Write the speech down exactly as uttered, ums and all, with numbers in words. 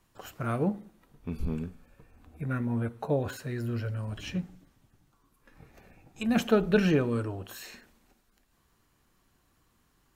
u spravu. Mm-hmm. Imamo ove kose, izdužene oči. I nešto drži u ovoj ruci.